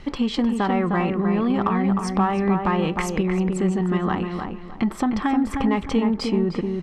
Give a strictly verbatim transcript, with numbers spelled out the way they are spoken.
Meditations that I write really are inspired by experiences in my life, and sometimes connecting to the